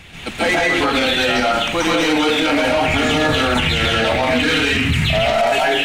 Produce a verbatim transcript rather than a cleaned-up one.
The paper that they uh, put in with them to help preserve their, their longevity. Uh, I,